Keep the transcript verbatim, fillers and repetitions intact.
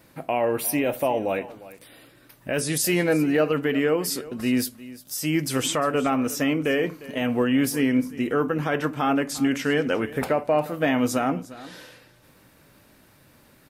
our C F L light. As you've seen in the other videos, these seeds were started on the same day, and we're using the Urban Hydroponics nutrient that we pick up off of Amazon.